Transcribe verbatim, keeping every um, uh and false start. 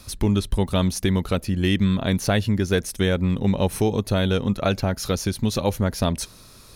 des Bundesprogramms Demokratie leben ein Zeichen gesetzt werden, um auf Vorurteile und Alltagsrassismus aufmerksam zu machen.